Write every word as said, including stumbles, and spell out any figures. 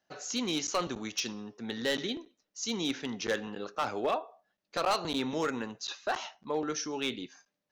sin yisandwičen n tmellalin, sin yifenǧalen n lqahwa, kraḍ n yimuren n tteffaḥ, ma ulac aɣilif.